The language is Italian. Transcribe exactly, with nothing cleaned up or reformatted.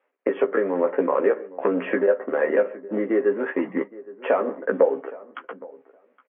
Il suo primo matrimonio, con Juliette Meyer, gli diede due figli, Chan e Baud.